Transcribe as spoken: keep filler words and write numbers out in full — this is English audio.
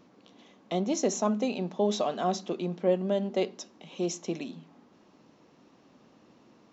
and this is something imposed on us to implement it hastily